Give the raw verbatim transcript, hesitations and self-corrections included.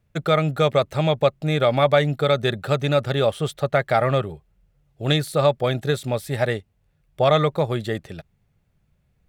ତେନ୍ଦୁଲ୍‌କରଙ୍କ ପ୍ରଥମ ପତ୍ନୀ ରମାବାଈଙ୍କର ଦୀର୍ଘଦିନ ଧରି ଅସୁସ୍ଥତା କାରଣରୁ ଉଣେଇଶ ଶହ ପଇଁତିରିଶ ମସିହାରେ ପରଲୋକ ହୋଇଯାଇଥିଲା ।